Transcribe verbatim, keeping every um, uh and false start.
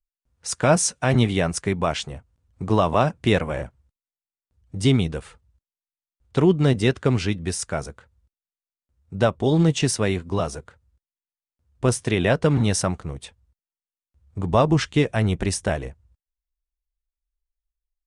Сказ о Невьянской башне. Глава первая. Демидов. Трудно деткам жить без сказок. До полночи своих глазок по стрелятам не сомкнуть. К бабушке они пристали.